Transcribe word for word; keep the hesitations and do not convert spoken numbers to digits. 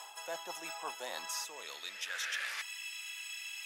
effectively prevents soil ingestion.